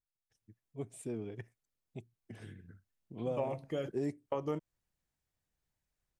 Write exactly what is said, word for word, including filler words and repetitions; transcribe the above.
Oui, c'est vrai. Voilà. Donc, euh, Et pardonne.